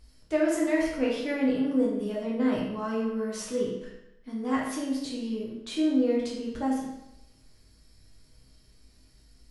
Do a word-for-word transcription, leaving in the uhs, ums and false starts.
There was an earthquake here in England the other night while you were asleep, and that seems to you too near to be pleasant.